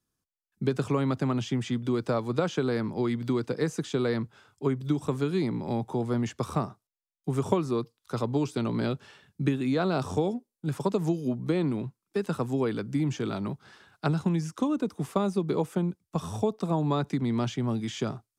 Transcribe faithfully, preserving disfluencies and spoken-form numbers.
בטח לא אם אתם אנשים שאיבדו את העבודה שלהם, או איבדו את העסק שלהם, או איבדו חברים, או קרובי משפחה. ובכל זאת, ככה בורשטיין אומר, בראייה לאחור, לפחות עבור רובנו, בטח עבור הילדים שלנו, אנחנו נזכור את התקופה הזו באופן פחות טראומטי ממה שהיא מרגישה,